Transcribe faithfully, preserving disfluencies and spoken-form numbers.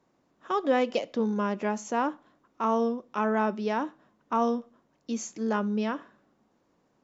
how do I get to Madrasah Al Arabiah Al Islamiah